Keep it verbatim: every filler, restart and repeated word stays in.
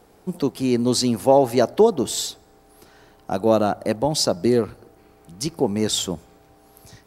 que nos envolve a todos. Agora, é bom saber de começo